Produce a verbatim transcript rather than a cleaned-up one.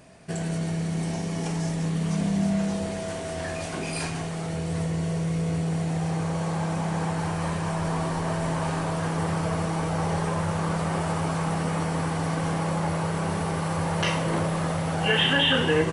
Yaşlı